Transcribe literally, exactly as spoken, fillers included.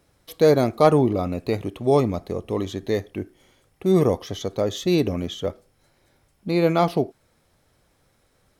Jos teidän kaduillanne tehdyt voimateot olisi tehty Tyyroksessa tai Sidonissa, niiden asu